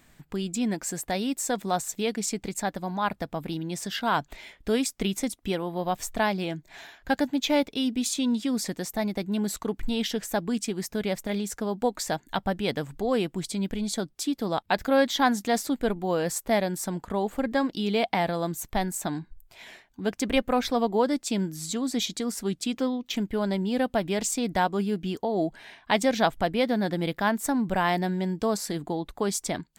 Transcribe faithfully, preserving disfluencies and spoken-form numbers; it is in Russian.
Поединок состоится в Лас-Вегасе тридцатого марта по времени США, то есть тридцать первого в Австралии. Как отмечает эй би си News, это станет одним из крупнейших событий в истории австралийского бокса, а победа в бое, пусть и не принесет титула, откроет шанс для супербоя с Терренсом Кроуфордом или Эрролом Спенсом. В октябре прошлого года Тим Цзю защитил свой титул чемпиона мира по версии дабл ю би о, одержав победу над американцем Брайаном Мендосой в Голд-Косте.